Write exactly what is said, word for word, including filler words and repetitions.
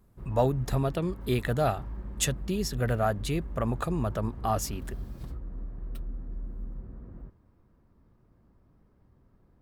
बौद्धमतम् एकदा छत्तीसगढराज्ये प्रमुखं मतम् आसीत्।